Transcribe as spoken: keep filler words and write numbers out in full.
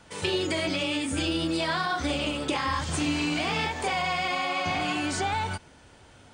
Fille de les ignorer, car tu